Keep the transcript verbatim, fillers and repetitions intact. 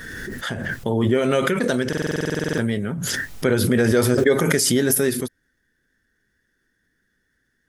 O yo no, creo que también te, también, ¿no? Pero mira, yo, o sea, yo creo que sí, él está dispuesto